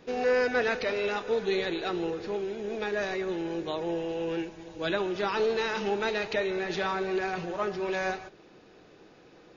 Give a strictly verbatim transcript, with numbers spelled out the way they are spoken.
إنا ملكا لقضي الأمر ثم لا ينظرون ولو جعلناه ملكا لجعلناه رجلا